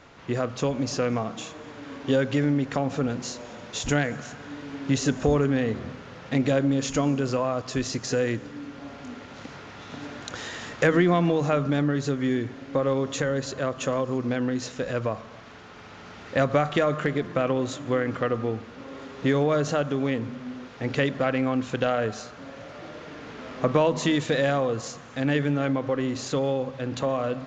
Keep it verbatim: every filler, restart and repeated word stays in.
You have taught me so much. You have given me confidence, strength. You supported me and gave me a strong desire to succeed. Everyone will have memories of you, but I will cherish our childhood memories forever. Our backyard cricket battles were incredible. You always had to win and keep batting on for days. I bowled to you for hours, and even though my body is sore and tired,